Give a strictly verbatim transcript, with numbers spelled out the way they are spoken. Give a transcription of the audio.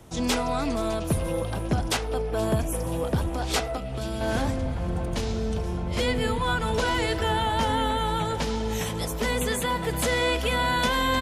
You know I'm up, so up, up, up, up, so up, up, up, up, up. If you wanna wake up, there's places I could take you.